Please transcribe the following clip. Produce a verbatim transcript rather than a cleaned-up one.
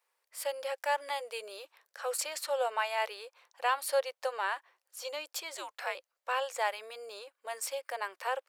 सन्ध्याकार नन्दीनि खावसे सल'मायारि रामचरितमआ जिनैथि जौथाइ पाल जारिमिननि मोनसे गोनांथार